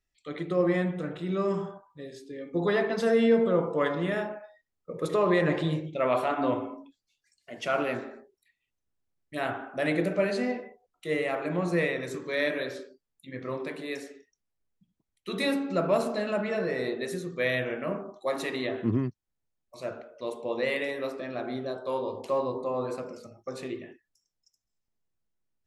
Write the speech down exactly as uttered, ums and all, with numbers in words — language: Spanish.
Aquí todo bien, tranquilo, este, un poco ya cansadillo, pero por el día, pues todo bien aquí, trabajando, a echarle. Mira, Dani, ¿qué te parece que hablemos de, de superhéroes? Y mi pregunta aquí es, tú tienes, la vas a tener la vida de, de ese superhéroe, ¿no? ¿Cuál sería? Ujú. O sea, los poderes, vas a tener la vida, todo, todo, todo de esa persona. ¿Cuál sería?